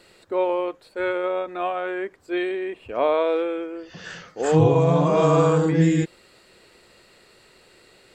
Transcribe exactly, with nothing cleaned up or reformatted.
Gott verneigt sich all vor mir.